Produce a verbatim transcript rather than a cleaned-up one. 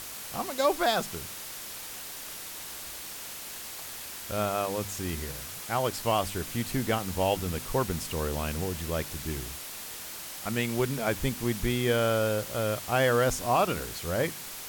I'm going to go faster. Uh, let's see here. Alex Foster, if you two got involved in the Corbin storyline, what would you like to do? I mean, wouldn't I think we'd be uh, uh, I R S auditors, right?